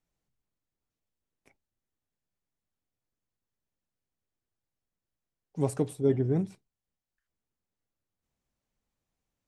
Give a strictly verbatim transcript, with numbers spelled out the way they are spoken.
Was glaubst du, wer gewinnt?